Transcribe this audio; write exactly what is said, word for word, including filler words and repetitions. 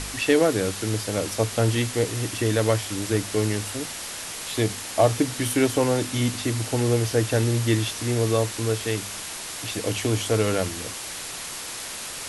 Bir şey var ya, atıyorum mesela satrancı ilk me- şeyle başladın, zevkle oynuyorsun. İşte artık bir süre sonra iyi şey, bu konuda mesela kendini geliştireyim adı altında şey, işte açılışlar öğrenme.